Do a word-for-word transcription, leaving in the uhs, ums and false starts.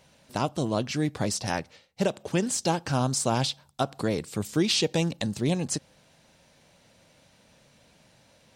without the luxury price tag. Hit up quince.com slash upgrade for free shipping and three hundred sixty